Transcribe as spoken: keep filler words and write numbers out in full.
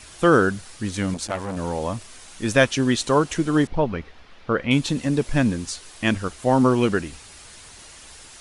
Third, resumed Savonarola, is that you restore to the Republic her ancient independence and her former liberty.